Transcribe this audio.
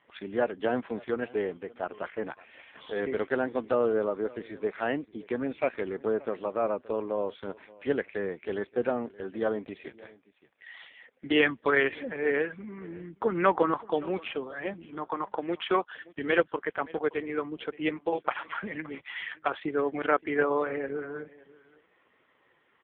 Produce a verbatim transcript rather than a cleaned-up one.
auxiliar ya en funciones de, de Cartagena. Eh, sí. Pero ¿qué le han contado de la diócesis de Jaén y qué mensaje le puede trasladar a todos los eh, fieles que, que le esperan el día veintisiete? Bien, pues eh, no conozco mucho, ¿eh? no conozco mucho, primero porque tampoco he tenido mucho tiempo para ponerme, ha sido muy rápido el...